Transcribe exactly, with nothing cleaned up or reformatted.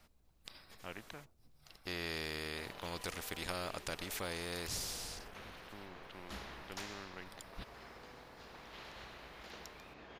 ¿Ahorita? Eh, cuando te referís a, a tarifa es... Tu, tu delivery rate.